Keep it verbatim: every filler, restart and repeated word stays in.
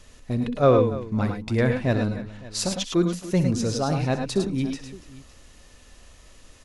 And oh, my dear Helen, such good things as I had to eat!